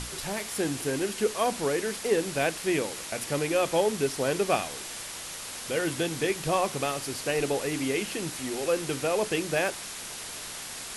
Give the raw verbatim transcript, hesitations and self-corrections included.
tax incentives to operators in that field. That's coming up on This Land of Ours. There's been big talk about sustainable aviation fuel and developing that